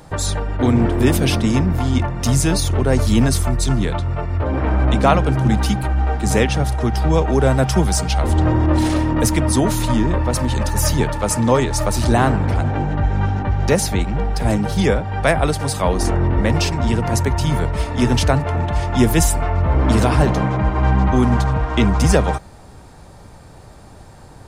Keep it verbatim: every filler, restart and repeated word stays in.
und will verstehen, wie dieses oder jenes funktioniert. Egal ob in Politik, Gesellschaft, Kultur oder Naturwissenschaft. Es gibt so viel, was mich interessiert, was neu ist, was ich lernen kann. Deswegen teilen hier bei Alles muss raus Menschen ihre Perspektive, ihren Standpunkt, ihr Wissen, ihre Haltung. Und in dieser Woche